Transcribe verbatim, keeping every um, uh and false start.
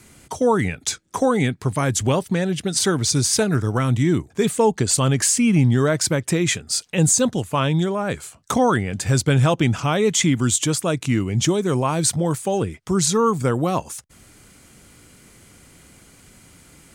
Corient. Corient provides wealth management services centered around you. They focus on exceeding your expectations and simplifying your life. Corient has been helping high achievers just like you enjoy their lives more fully, preserve their wealth,